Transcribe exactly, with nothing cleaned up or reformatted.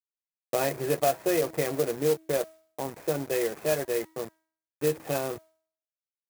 right? Because if I say, okay, I'm going to meal prep on Sunday or Saturday from this time